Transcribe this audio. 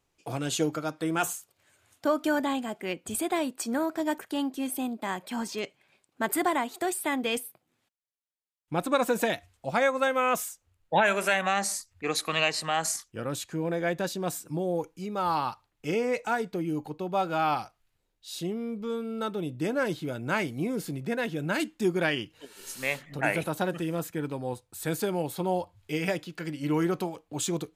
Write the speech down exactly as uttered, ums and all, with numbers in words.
お話を伺っています。東京大学次世代知能科学研究センター教授、松原仁さんです。松原先生、おはようございます。おはようございます。よろしくお願いします。よろしくお願いいたします。もう今 エーアイ という言葉が新聞などに出ない日はない、ニュースに出ない日はないっていうぐらい取り沙汰されていますけれども、はい、先生もその エーアイ きっかけにいろいろとお仕事